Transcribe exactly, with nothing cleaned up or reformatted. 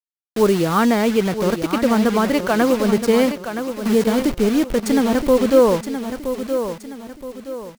ஒரு யானை என்ன துரத்திக்கிட்டு வந்த மாதிரி கனவு வந்துச்சு. ஏதாவது பெரிய பிரச்சனை வரப்போகுதோ வரப்போகுதோ வரப்போகுதோ